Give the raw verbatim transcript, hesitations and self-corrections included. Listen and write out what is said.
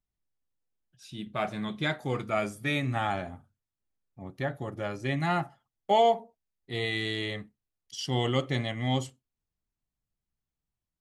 Sí, parce, no te acordás de nada. No te acordás de nada. O eh, solo tener nuevos.